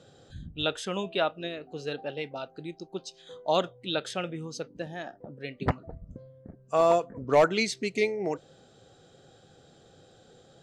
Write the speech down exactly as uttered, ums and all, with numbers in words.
लक्षणों की आपने कुछ देर पहले ही बात करी, तो कुछ और लक्षण भी हो सकते हैं ब्रेन ट्यूमर? Broadly speaking